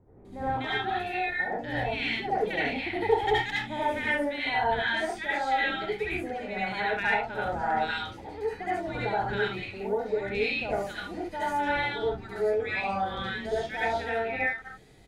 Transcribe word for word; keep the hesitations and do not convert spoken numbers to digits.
Now, my hair and has been uh, stretched out. It's basically been in a high club for a while. We've about maybe four days, so this time we're great on stretch out hair.